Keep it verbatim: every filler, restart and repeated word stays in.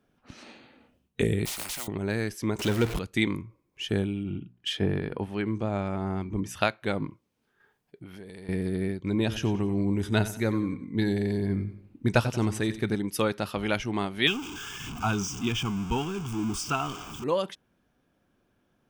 מלא שימת לב לפרטים של, שעוברים במשחק גם, ונניח שהוא נכנס גם מתחת למשאית כדי למצוא את החבילה שהוא מעביר, אז יש שם בורד והוא מוסתר לא רק